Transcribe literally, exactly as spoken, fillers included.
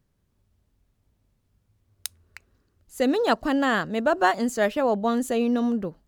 Sɛ minya kwan a, mebɛba nsrahwɛ wɔ Bonsai no do.